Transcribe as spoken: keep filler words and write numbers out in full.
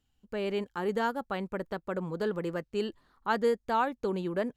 பெயரின் அரிதாகப் பயன்படுத்தப்படும் முதல் வடிவத்தில் அது தாழ் தொனியுடன்